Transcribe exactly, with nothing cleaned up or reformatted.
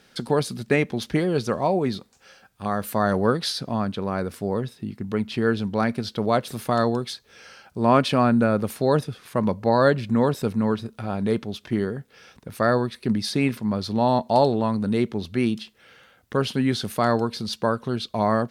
Of course, at the Naples Piers, there always are fireworks on July the fourth. You can bring chairs and blankets to watch the fireworks launch on uh, the fourth from a barge north of North uh, Naples Pier. The fireworks can be seen from as long, all along the Naples beach. Personal use of fireworks and sparklers are